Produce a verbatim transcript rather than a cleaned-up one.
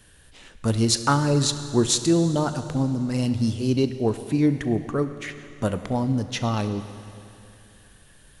But his eyes were still not upon the man he hated or feared to approach, but upon the child.